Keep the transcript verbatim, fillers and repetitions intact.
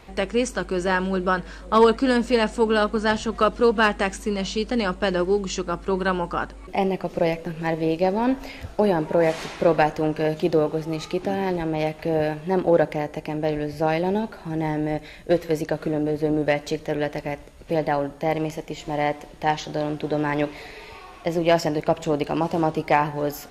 Vettek részt a közelmúltban, ahol különféle foglalkozásokkal próbálták színesíteni a pedagógusok a programokat. Ennek a projektnek már vége van. Olyan projektet próbáltunk kidolgozni és kitalálni, amelyek nem órakereteken belül zajlanak, hanem ötvözik a különböző műveltségterületeket, például természetismeret, társadalomtudományok. Ez ugye azt jelenti, hogy kapcsolódik a matematikához,